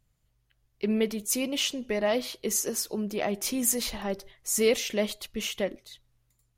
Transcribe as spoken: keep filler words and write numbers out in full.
Im medizinischen Bereich ist es um die I T-Sicherheit sehr schlecht bestellt.